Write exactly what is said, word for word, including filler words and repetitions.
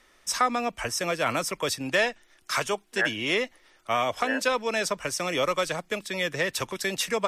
사망은 발생하지 않았을 것인데 가족들이 네. 아, 환자분에서 발생한 여러 가지 합병증에 대해 적극적인 치료받